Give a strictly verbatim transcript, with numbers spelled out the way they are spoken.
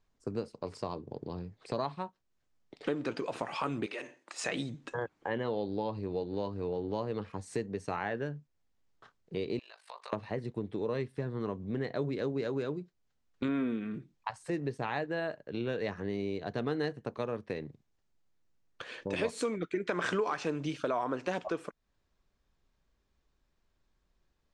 صدق سؤال صعب والله بصراحة. امتى بتبقى فرحان بجد سعيد؟ أنا والله والله والله ما حسيت بسعادة إلا في فترة في حياتي كنت قريب فيها من ربنا أوي أوي أوي أوي. امم حسيت بسعادة لا- يعني أتمنى إنها تتكرر تاني والله. تحس انك انت مخلوق عشان دي، فلو عملتها بتفرح.